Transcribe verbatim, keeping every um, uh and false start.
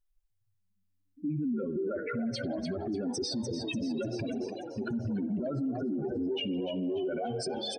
Even though the right transform represents a simple two rectangle, the component does include a position along which that axis